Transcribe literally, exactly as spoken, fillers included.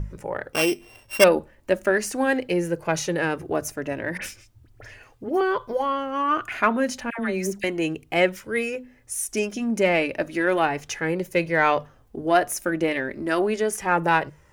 for, right? So the first one is the question of what's for dinner. Wah, wah. How much time are you spending every stinking day of your life trying to figure out what's for dinner? No, we just had that